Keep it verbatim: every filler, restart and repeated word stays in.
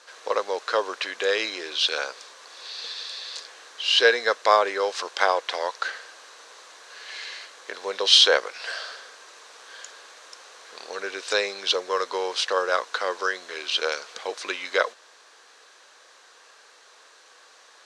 What I'm going to cover today is uh, setting up audio for Paltalk in Windows seven. And one of the things I'm going to go start out covering is uh, hopefully you got